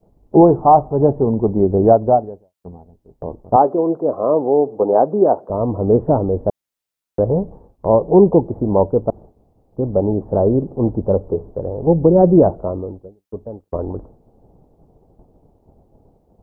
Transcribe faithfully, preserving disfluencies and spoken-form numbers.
वो एक खास वजह से उनको दिए गए यादगार जैसे जमाने के तौर पर, ताकि उनके यहाँ वो बुनियादी अहकाम हमेशा हमेशा रहे और उनको किसी मौके पर के बनी इसराइल उनकी तरफ देखते रहे। वो बुनियादी अहकाम है उनके टेन कमांडमेंट।